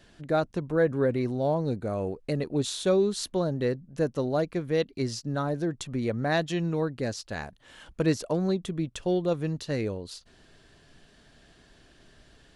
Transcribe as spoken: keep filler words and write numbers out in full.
got the bread ready long ago, and it was so splendid that the like of it is neither to be imagined nor guessed at, but is only to be told of in tales.